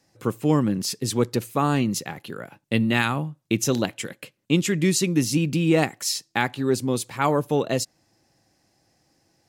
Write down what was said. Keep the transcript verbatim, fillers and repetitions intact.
Performance is what defines Acura, and now it's electric. Introducing the Z D X, Acura's most powerful S U V.